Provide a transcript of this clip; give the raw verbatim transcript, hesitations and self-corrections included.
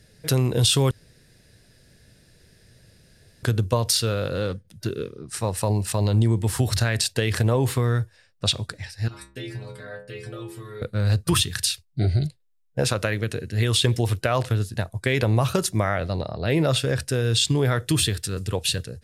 Een, een soort debat uh, de, van, van, van een nieuwe bevoegdheid tegenover. Dat is ook echt heel erg tegen elkaar, tegenover uh, het toezicht. Mm-hmm. Ja, dus uiteindelijk werd het heel simpel vertaald. Nou, Oké, okay, dan mag het, maar dan alleen als we echt uh, snoeihard toezicht uh, erop zetten.